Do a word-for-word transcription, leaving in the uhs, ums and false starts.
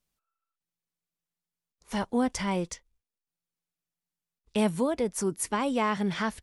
verurteilt. Er wurde zu zwei Jahren Haft